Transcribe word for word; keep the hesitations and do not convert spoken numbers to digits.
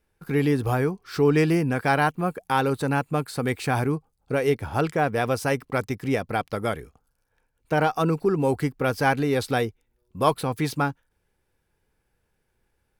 release भयो, शोलेले नकारात्मक आलोचनात्मक समीक्षाहरू र एक हल्का व्यावसायिक प्रतिक्रिया प्राप्त गर्यो, तर अनुकूल मौखिक प्रचारले यसलाई बक्स अफिसमा